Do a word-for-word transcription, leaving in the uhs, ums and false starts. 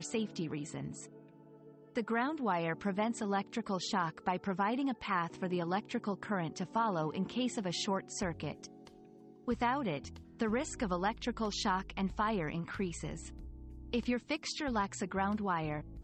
safety reasons. The ground wire prevents electrical shock by providing a path for the electrical current to follow in case of a short circuit. Without it, the risk of electrical shock and fire increases. If your fixture lacks a ground wire,